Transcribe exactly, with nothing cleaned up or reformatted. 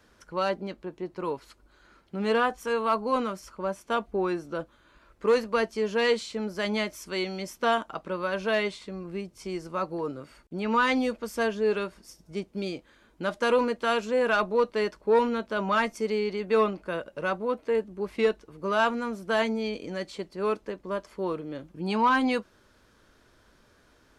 Сква-Днепропетровск. Нумерация вагонов с хвоста поезда. Просьба отъезжающим занять свои места, а провожающим выйти из вагонов. Вниманию пассажиров с детьми. На втором этаже работает комната матери и ребенка. Работает буфет в главном здании и на четвертой платформе. Вниманию